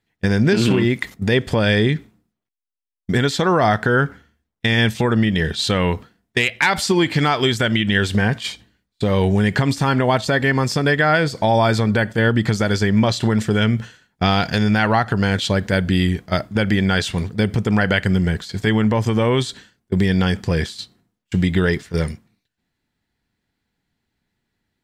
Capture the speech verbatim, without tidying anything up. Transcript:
And then this mm-hmm. week they play Minnesota Rocker and Florida Mutineers. So they absolutely cannot lose that Mutineers match. So when it comes time to watch that game on Sunday, guys, all eyes on deck there, because that is a must win for them. Uh, and then that Rocker match, like that'd be uh, that'd be a nice one. They'd put them right back in the mix. If they win both of those, they'll be in ninth place. Which would be great for them.